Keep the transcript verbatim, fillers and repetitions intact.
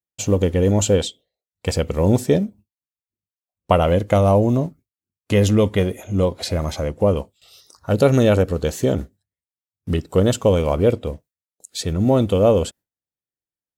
lo que queremos es que se pronuncien para ver cada uno qué es lo que, lo que será más adecuado. Hay otras medidas de protección. Bitcoin es código abierto. Si en un momento dado